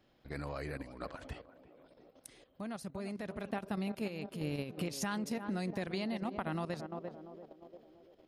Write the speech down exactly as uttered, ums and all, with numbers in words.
que no va a ir a ninguna parte. Bueno, se puede interpretar también que, que, que Sánchez no interviene, ¿no? Para no des...